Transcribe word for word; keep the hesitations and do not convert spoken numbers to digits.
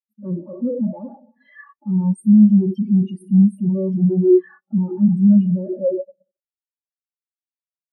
какой товар сложный, технически несложный, одежда,